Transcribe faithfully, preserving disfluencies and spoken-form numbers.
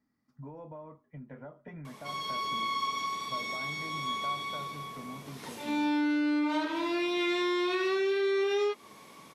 Go about interrupting metastasis by binding metastasis promoting proteins.